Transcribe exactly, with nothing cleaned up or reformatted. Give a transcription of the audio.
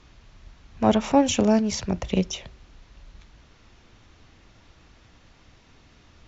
марафон желаний смотреть